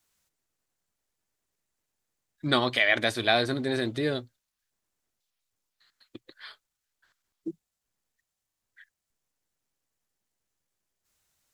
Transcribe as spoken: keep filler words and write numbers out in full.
No, que verde azulado, eso no tiene sentido.